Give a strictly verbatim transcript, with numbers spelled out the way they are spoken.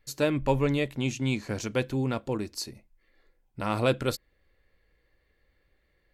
prstem po vlně knižních hřbetů na polici. Náhle prst